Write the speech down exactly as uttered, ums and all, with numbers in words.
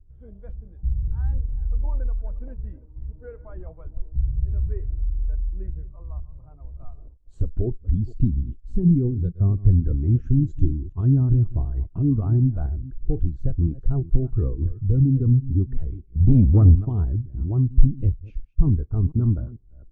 to invest in it, and a golden opportunity to purify your wealth in a way that pleases Allah subhanahu wa ta'ala. Support Peace T V. Send your zakat and donations to I R F I Al Ryan Bank, forty-seven Calthorpe Road, Birmingham, U K, B one five one T H, pound account number